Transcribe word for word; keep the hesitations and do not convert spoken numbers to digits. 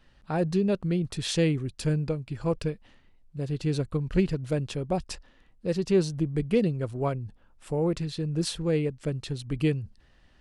I do not mean to say, returned Don Quixote, that it is a complete adventure, but that it is the beginning of one, for it is in this way adventures begin.